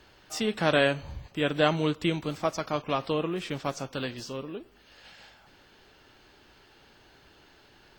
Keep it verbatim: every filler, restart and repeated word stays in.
care pierdea mult timp în fața calculatorului și în fața televizorului.